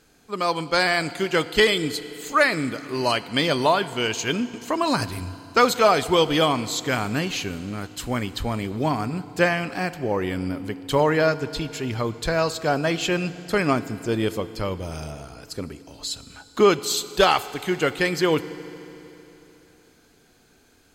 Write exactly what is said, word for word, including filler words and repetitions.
The Melbourne band Cujo Kings, Friend Like Me, a live version from Aladdin. Those guys will be on Ska Nation twenty twenty-one down at Warrion, Victoria, the Tea Tree Hotel. Ska Nation, twenty-ninth and thirtieth of October. It's going to be awesome. Good stuff. The Cujo Kings, they always